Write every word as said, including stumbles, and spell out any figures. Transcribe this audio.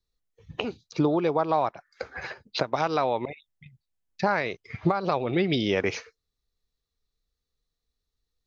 รู้เลยว่ารอดอ่ะแต่บ้านเราอ่ะไม่ใช่บ้านเรามันไม่มีอะดิ